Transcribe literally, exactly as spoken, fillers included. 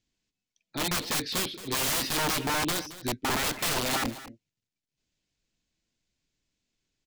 Ambos sexos realizan las bodas de plumaje al año.